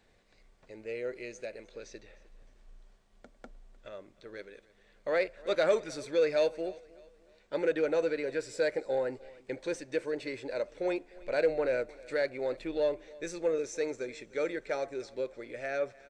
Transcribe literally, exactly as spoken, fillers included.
And there is that implicit um, derivative. All right, look, I hope this is really helpful. I'm going to do another video in just a second on implicit differentiation at a point, but I didn't want to drag you on too long. This is one of those things that you should go to your calculus book where you have